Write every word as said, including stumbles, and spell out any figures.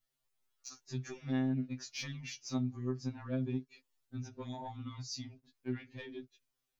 The two men exchanged some words in Arabic, and the barowner seemed irritated.